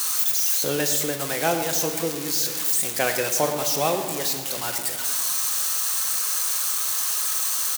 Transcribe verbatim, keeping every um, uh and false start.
L'esflenomegàlia sol produir-se, encara que de forma suau i asimptomàtica.